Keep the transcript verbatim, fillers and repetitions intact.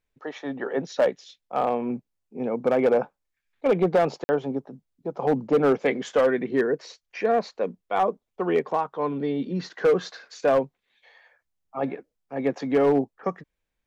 appreciated your insights. Um, you know, but I gotta gotta get downstairs and get the get the whole dinner thing started here. It's just about three o'clock on the East Coast, so I get I get to go cook